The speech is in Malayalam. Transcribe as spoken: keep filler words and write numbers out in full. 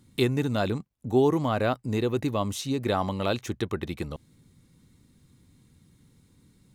എന്നിരുന്നാലും, ഗോറുമാര നിരവധി വംശീയ ഗ്രാമങ്ങളാൽ ചുറ്റപ്പെട്ടിരിക്കുന്നു.